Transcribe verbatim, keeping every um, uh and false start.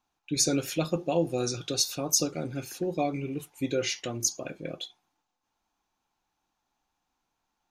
Durch seine flache Bauweise hat das Fahrzeug einen hervorragenden Luftwiderstandsbeiwert.